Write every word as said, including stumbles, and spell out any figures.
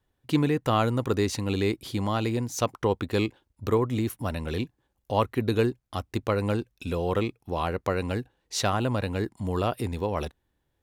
സിക്കിമിലെ താഴ്ന്ന പ്രദേശങ്ങളിലെ Himalayan sub tropical broadleaf വനങ്ങളിൽ ഓർക്കിഡുകൾ, അത്തിപ്പഴങ്ങൾ, ലോറൽ, വാഴപ്പഴങ്ങൾ, ശാലമരങ്ങൾ, മുള എന്നിവ വളരും.